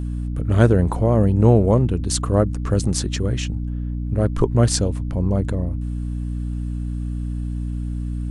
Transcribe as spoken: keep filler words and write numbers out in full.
But neither inquiry nor wonder described the present situation, and I put myself upon my guard.